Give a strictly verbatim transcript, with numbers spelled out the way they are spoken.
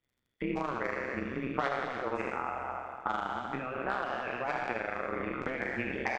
People are the prices going up. Uh, you know, it's not like Russia or Ukraine are huge